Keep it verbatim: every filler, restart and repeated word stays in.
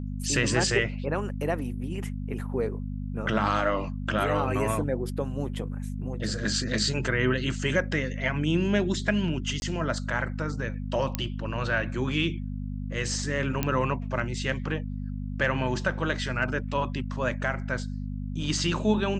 Sí, sí, sí. Era, un, era vivir el juego, ¿no? Claro, claro. No, no. Y eso me gustó mucho más. Mucho es, más. Es, es increíble. Y fíjate, a mí me gustan muchísimo las cartas de todo tipo, ¿no? O sea, Yu-Gi es el número uno para mí siempre, pero me gusta coleccionar de todo tipo de cartas. Y sí jugué un